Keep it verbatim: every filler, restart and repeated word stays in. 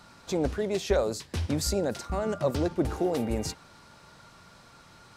Watching the previous shows, you've seen a ton of liquid cooling being